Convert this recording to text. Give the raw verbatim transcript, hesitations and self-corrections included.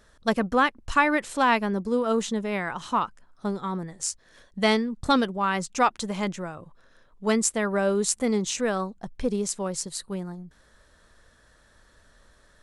Like a black pirate flag on the blue ocean of air, a hawk hung ominous. Then, plummet-wise, dropped to the hedgerow, whence there rose, thin and shrill, a piteous voice of squealing.